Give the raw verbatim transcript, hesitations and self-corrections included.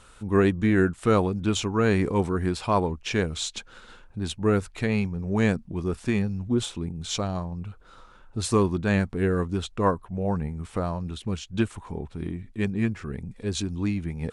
Gray beard fell in disarray over his hollow chest, and his breath came and went with a thin whistling sound, as though the damp air of this dark morning found as much difficulty in entering as in leaving it.